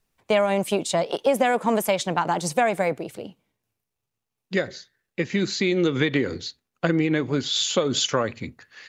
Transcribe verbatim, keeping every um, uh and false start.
their own future. Is there a conversation about that? Just very, very briefly. Yes. If you've seen the videos, I mean, it was so striking.